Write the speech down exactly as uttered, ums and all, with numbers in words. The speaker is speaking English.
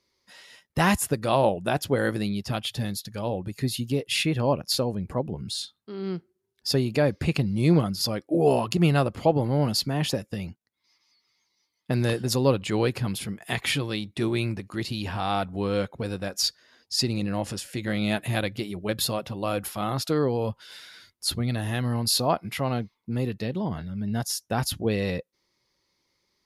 That's the gold. That's where everything you touch turns to gold, because you get shit hot at solving problems. Mm. So you go picking new ones. It's like, oh, give me another problem. I want to smash that thing. And the, there's a lot of joy comes from actually doing the gritty, hard work, whether that's sitting in an office figuring out how to get your website to load faster, or swinging a hammer on site and trying to meet a deadline. I mean, that's that's where